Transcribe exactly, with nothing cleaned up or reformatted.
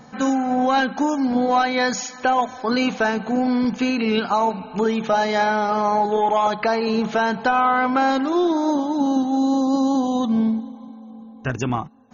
عدوكم ويستخلفكم في الأرض فينظر كيف تعملون. तर्जमा,